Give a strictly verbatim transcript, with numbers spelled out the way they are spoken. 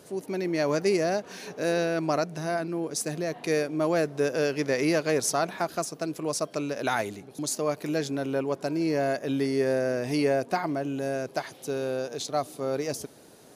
ثمانمائة وهذه مردها أنه استهلاك مواد غذائية غير صالحة خاصة في الوسط العائلي. مستوى اللجنة الوطنية اللي هي تعمل تحت إشراف رئاسة